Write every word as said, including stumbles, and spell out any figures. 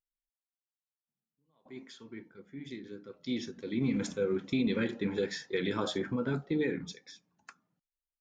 Munapikk sobib ka füüsiliselt aktiivsetele inimestele rutiini vältimiseks ja lihasrühmade aktiveerimiseks.